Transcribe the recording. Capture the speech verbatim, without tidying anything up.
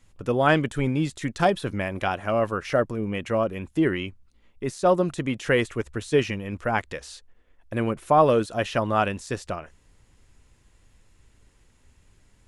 But the line between these two types of mangot, however sharply we may draw it in theory, is seldom to be traced with precision in practice, and in what follows I shall not insist on it.